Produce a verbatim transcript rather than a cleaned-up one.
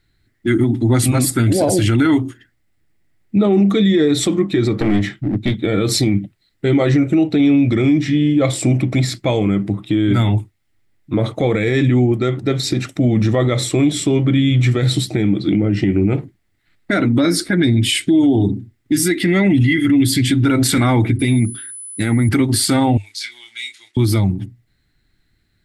Eu, eu, eu gosto Hum, bastante. Você você Uau! já leu? Não, nunca li. É sobre o que exatamente? O que, é, assim, eu imagino que não tenha um grande assunto principal, né? Porque Não. Marco Aurélio deve, deve ser, tipo, divagações sobre diversos temas, eu imagino, né? Cara, basicamente, tipo, isso aqui não é um livro no sentido tradicional que tem é, uma introdução, um desenvolvimento, conclusão.